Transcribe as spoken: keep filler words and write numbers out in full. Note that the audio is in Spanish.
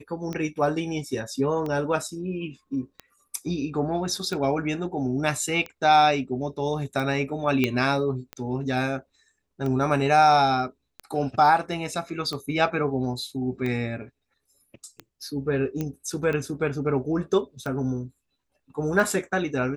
como un ritual de iniciación, algo así, y, y, y cómo eso se va volviendo como una secta, y cómo todos están ahí como alienados, y todos ya de alguna manera comparten esa filosofía, pero como súper, súper, súper, súper, súper oculto, o sea, como, como una secta literal,